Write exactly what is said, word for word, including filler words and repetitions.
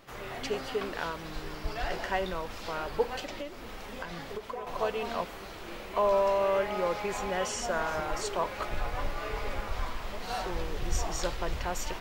teaching um, a kind of uh, bookkeeping and book recording of all your business uh, stock. So this is a fantastic